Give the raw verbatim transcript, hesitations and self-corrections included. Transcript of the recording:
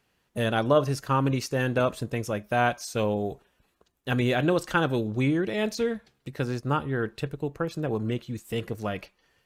and I loved his comedy stand-ups and things like that. So, I mean, I know it's kind of a weird answer because it's not your typical person that would make you think of like